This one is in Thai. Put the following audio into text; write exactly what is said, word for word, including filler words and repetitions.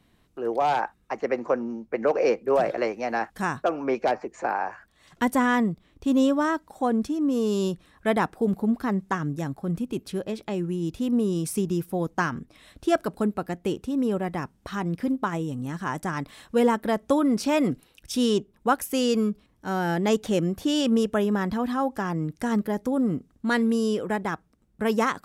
หรือว่าอาจจะเป็นคนเป็นโรคเอดส์ด้วยอะไรอย่างเงี้ยนะต้องมีการศึกษาอาจารย์ทีนี้ว่าคนที่มีระดับภูมิคุ้มกันต่ำอย่างคนที่ติดเชื้อ เอช ไอ วี ที่มี ซี ดี โฟร์ ต่ำเทียบกับคนปกติที่มีระดับพันขึ้นไปอย่างเงี้ยค่ะอาจารย์เวลากระตุ้นเช่นฉีดวัคซีนในเข็มที่มีปริมาณเท่าๆกันการกระตุ้นมันมีระดับระยะ